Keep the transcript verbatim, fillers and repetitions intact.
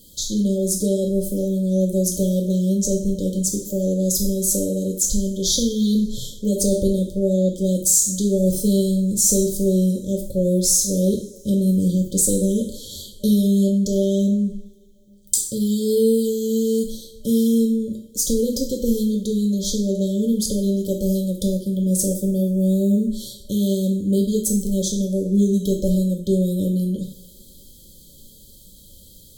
you know, is good. We're following all of those guidelines. I think I can speak for all of us when I say that it's time to shine. Let's open up world. Let's do our thing safely, of course, right? I mean, I have to say that. And um, I am starting to get the hang of doing this show alone. I'm starting to get the hang of talking to myself in my room. And maybe it's something I should never really get the hang of doing. I mean,